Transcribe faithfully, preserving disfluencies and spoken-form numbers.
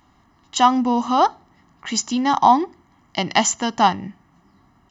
Zhang Bohe, Christina Ong and Esther Tan